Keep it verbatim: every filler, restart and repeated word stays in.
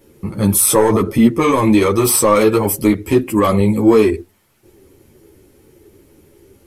and saw the people on the other side of the pit running away.